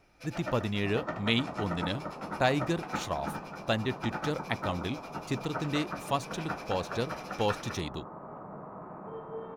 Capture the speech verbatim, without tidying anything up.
രണ്ടായിരത്തി പതിനേഴ് മെയ് ഒന്നിന് ടൈഗർ ഷ്രോഫ് തന്റെ ട്വിറ്റർ അക്കൗണ്ടിൽ ചിത്രത്തിന്റെ ഫസ്റ്റ് ലുക്ക് പോസ്റ്റർ പോസ്റ്റ് ചെയ്തു.